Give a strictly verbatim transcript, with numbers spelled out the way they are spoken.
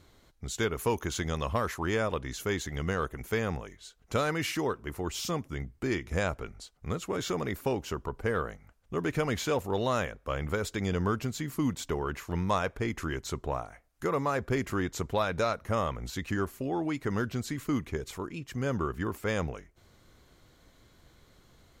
instead of focusing on the harsh realities facing American families. Time is short before something big happens, and that's why so many folks are preparing. They're becoming self-reliant by investing in emergency food storage from My Patriot Supply. Go to my patriot supply dot com and secure four-week emergency food kits for each member of your family.